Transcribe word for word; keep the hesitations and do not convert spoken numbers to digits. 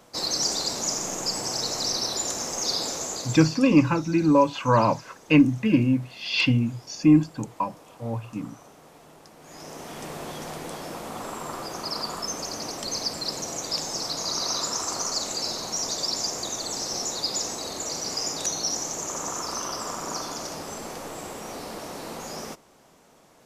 Jocelyn hardly loves Ralph. Indeed, she seems to abhor him.